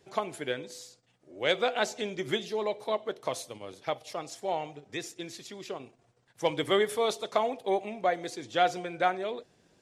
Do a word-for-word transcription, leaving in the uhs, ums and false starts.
confidence, whether as individual or corporate customers, have transformed this institution. From the very first account opened by Missus Jasmine Daniel